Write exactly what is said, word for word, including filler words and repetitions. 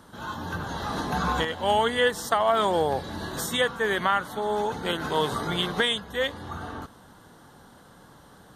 Eh, hoy es sábado siete de marzo del dos mil veinte.